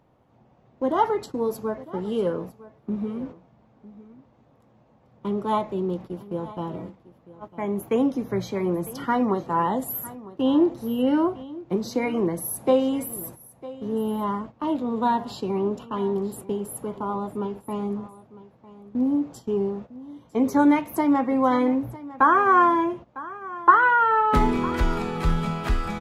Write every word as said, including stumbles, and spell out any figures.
Whatever tools work for you, mm-hmm. I'm glad they make you feel better. Well, friends, thank you for sharing this time with us. Thank you, and sharing this space. Yeah, I love sharing time and space with all of my friends. Me too. Until next time, everyone. Bye.